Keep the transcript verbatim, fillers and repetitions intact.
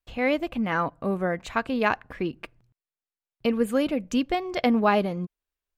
carry the canal over Chakayat Creek. It was later deepened and widened